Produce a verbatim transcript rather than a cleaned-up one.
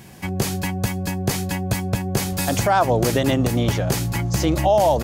and travel within Indonesia, seeing all